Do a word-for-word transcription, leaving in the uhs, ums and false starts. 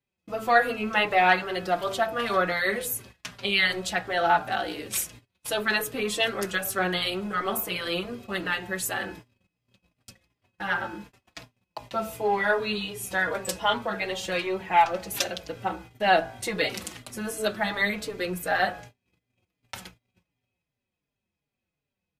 Before hanging my bag, I'm going to double check my orders and check my lab values. So for this patient, we're just running normal saline, zero point nine percent. Um, before we start with the pump, we're going to show you how to set up the pump, the tubing. So this is a primary tubing set.